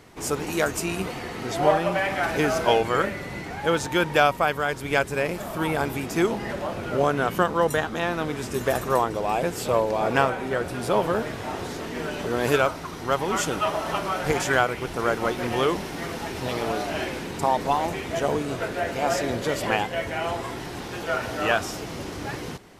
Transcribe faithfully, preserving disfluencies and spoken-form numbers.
So the E R T this morning is over. It was a good uh, five rides we got today. Three on V two, one uh, front row Batman, and we just did back row on Goliath. So uh, now that the E R T's over, we're going to hit up Revolution. Patriotic with the red, white, and blue. Hanging with Tall Paul, Joey, Cassie, and just Matt. Yes.